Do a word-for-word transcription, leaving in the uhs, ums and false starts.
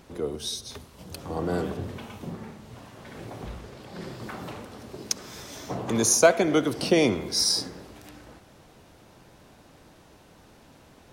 Ghost. Amen. In the second book of Kings,